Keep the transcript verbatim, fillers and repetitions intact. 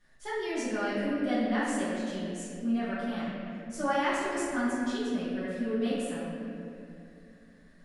Some years ago, I couldn't get enough Sage cheese. We never can. So I asked a Wisconsin cheesemaker if he would make some.